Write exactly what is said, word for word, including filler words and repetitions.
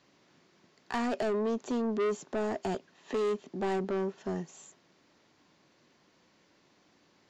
I am meeting Whisper at Faith Bible First.